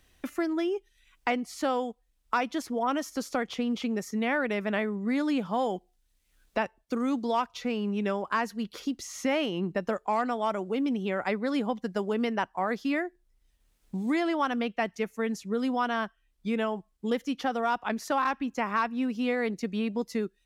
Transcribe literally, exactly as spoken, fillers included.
differently. And so I just want us to start changing this narrative. And I really hope that through blockchain, you know, as we keep saying that there aren't a lot of women here, I really hope that the women that are here really want to make that difference, really want to, you know, lift each other up. I'm so happy to have you here and to be able to